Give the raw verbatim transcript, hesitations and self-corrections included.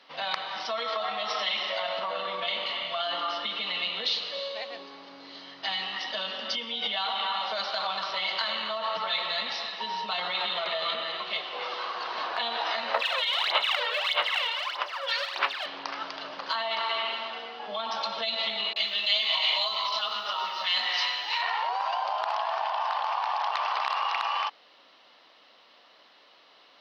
Uh, sorry for the mistake I probably make while speaking in English. And um, dear media, first I want to say I'm not pregnant. This is my regular belly. Okay. Um, and I wanted to thank you in the name of all the thousands of the fans.